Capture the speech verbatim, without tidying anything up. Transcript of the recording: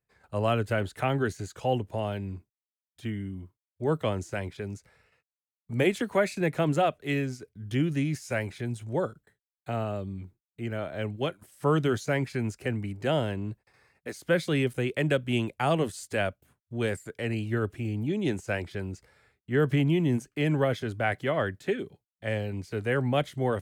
a lot of times Congress is called upon to work on sanctions. Major question that comes up is, do these sanctions work? Um, you know, and what further sanctions can be done, especially if they end up being out of step with any European Union sanctions. European Union's in Russia's backyard too. And so they're much more